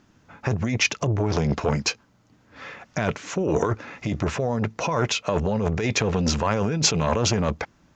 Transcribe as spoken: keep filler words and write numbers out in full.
had reached a boiling point. At four, he performed part of one of Beethoven's violin sonatas in a